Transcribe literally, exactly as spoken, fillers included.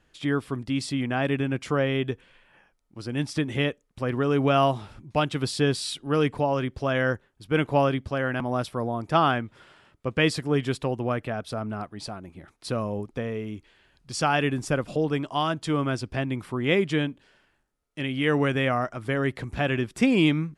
year from D C United in a trade. Was an instant hit, played really well, bunch of assists, really quality player. Has been a quality player in M L S for a long time, but basically just told the Whitecaps, I'm not re-signing here. So they decided, instead of holding on to him as a pending free agent in a year where they are a very competitive team,